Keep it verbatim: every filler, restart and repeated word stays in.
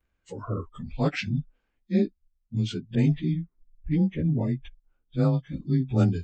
For her complexion, it was a dainty pink and white, delicately blended.